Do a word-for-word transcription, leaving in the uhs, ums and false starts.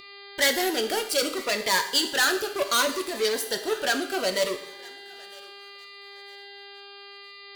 ప్రధానంగా చెరుకు పంట ఈ ప్రాంతపు ఆర్థిక వ్యవస్థకు ప్రముఖ వనరు.